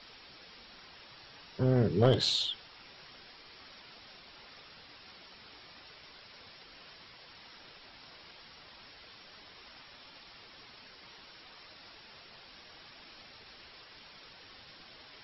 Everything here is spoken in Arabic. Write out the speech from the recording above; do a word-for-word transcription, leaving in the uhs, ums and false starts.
Mm, nice.